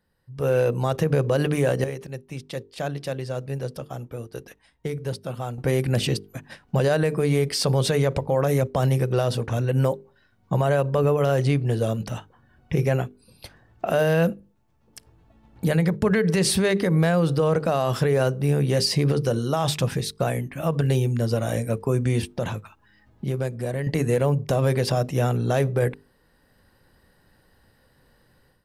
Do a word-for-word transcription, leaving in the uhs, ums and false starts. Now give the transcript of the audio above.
माथे पे बल भी आ जाए, इतने तीस चालीस चालीस आदमी दस्तरखान पे होते थे, एक दस्तरखान पे एक नशिस्त में। मजा ले कोई एक समोसा या पकौड़ा या पानी का गिलास उठा ले, नो। हमारे अब्बा का बड़ा अजीब निज़ाम था, ठीक है ना। यानी कि पुट इट दिस वे कि मैं उस दौर का आखिरी आदमी हूँ। Yes, he was the last of his kind. अब नहीं नज़र आएगा कोई भी इस तरह का, ये मैं गारंटी दे रहा हूँ दावे के साथ यहाँ लाइव बैठ